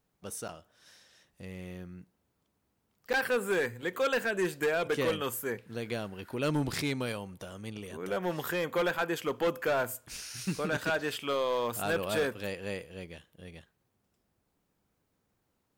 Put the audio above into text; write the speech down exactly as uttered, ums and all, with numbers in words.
בשר. ככה זה, לכל אחד יש דעה בכל נושא. לגמרי, כולם מומחים היום, תאמין לי. כולם מומחים, כל אחד יש לו פודקאסט, כל אחד יש לו סנאפצ'אט. רגע, רגע.